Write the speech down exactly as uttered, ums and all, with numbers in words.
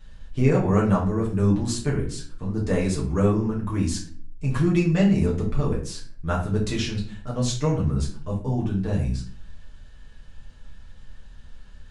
Here were a number of noble spirits from the days of Rome and Greece, including many of the poets, mathematicians, and astronomers of olden days.